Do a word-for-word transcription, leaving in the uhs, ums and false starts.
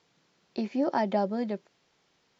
if you are double the